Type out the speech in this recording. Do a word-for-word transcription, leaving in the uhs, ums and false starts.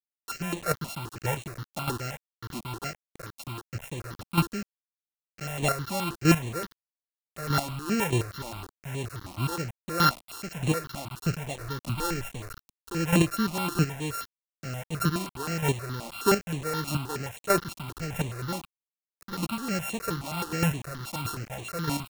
two episodes ago, so you found that if you did that, that's episode number fifty. And I enjoyed reading it, and I really enjoyed reading it. I read it very much. Such a great time, thinking about the various things. There's only two voices in this uh, interview. One is the more shortly version, the more focused on the content of the book. But because we have such a wide-ranging conversation about so many